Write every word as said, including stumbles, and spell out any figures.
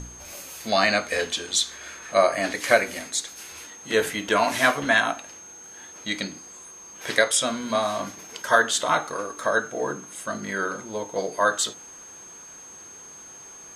line up edges uh, and to cut against. If you don't have a mat, you can pick up some uh, cardstock or cardboard from your local art supply.